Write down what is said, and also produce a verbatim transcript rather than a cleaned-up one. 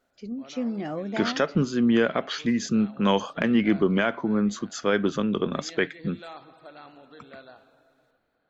Gestatten Sie mir abschließend noch einige Bemerkungen zu zwei besonderen Aspekten.